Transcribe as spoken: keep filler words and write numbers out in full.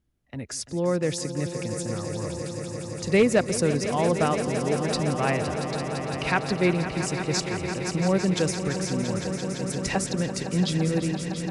and explore their significance in our world. Today's episode is all about the Wolverton Viaduct, a captivating piece of history that's more than just bricks and mortar. It's a testament to ingenuity,